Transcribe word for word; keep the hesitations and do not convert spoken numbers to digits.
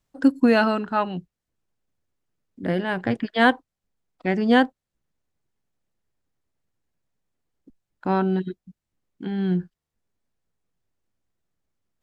Thức khuya hơn không? Đấy là cách thứ nhất. Cái thứ nhất. Còn ừ,